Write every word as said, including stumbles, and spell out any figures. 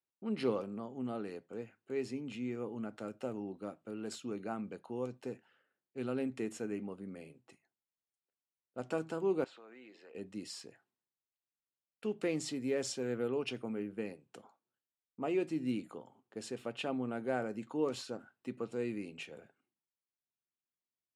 Un giorno una lepre prese in giro una tartaruga per le sue gambe corte e la lentezza dei movimenti. La tartaruga sorrise e disse: «Tu pensi di essere veloce come il vento, ma io ti dico che se facciamo una gara di corsa ti potrei vincere».